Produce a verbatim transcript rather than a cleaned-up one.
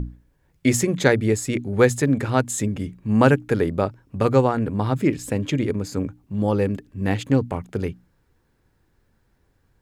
ꯏꯁꯤꯡꯆꯥꯏꯕꯤ ꯑꯁꯤ ꯋꯦꯁꯇꯔꯟ ꯘꯥꯠꯁꯤꯡꯒꯤ ꯃꯔꯛꯇ ꯂꯩꯕ ꯚꯒꯋꯥꯟ ꯃꯍꯥꯚꯤꯔ ꯁꯦꯡꯆꯨꯔꯤ ꯑꯃꯁꯨꯡ ꯃꯣꯂꯦꯝ ꯅꯦꯁꯅꯦꯜ ꯄꯥꯔꯛꯇ ꯂꯩ꯫